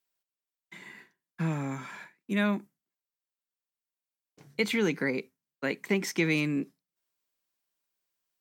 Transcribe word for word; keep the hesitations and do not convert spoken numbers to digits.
Uh, you know, it's really great. Like Thanksgiving